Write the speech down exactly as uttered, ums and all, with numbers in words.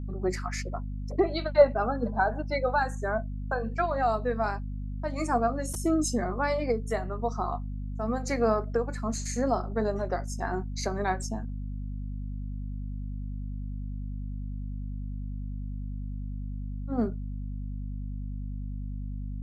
都会尝试的，因为咱们女孩子这个外形很重要，对吧？它影响咱们的心情，万一给剪得不好，咱们这个得不偿失了。为了那点钱，省那点钱。嗯。